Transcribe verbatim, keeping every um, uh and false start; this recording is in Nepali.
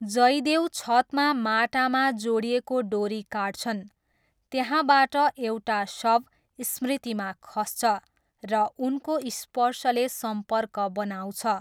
जयदेव छतमा माटामा जोडिएको डोरी काट्छन्, त्यहाँबाट एउटा शव स्मृतिमा खस्छ र उनको स्पर्शले सम्पर्क बनाउँछ।